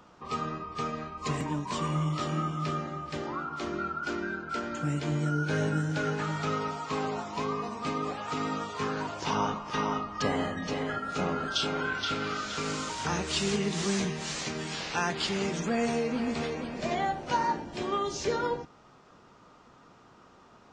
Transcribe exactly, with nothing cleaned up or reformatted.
Daniel King, twenty eleven. Pop, pop, Dan, Danthology. I can't wait, I can't wait. If I lose you.